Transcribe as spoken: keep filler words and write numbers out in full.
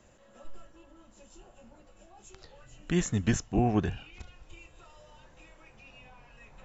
песня без повода